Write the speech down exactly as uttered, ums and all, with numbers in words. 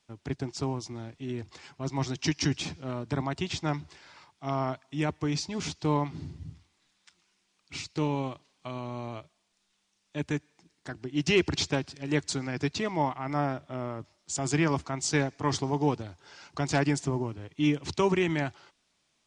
претенциозно и, возможно, чуть-чуть э, драматично. Э, я поясню, что, что э, эта как бы, идея прочитать лекцию на эту тему, она э, созрела в конце прошлого года, в конце две тысячи одиннадцатого года. И в то время